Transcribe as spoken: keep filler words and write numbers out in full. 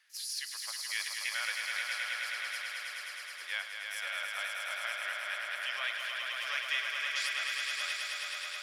It's super fucking good. It came out in nineteen eighty-six. But yeah, it's, uh, I, I highly recommend it. If you like, if you like David Lynch stuff,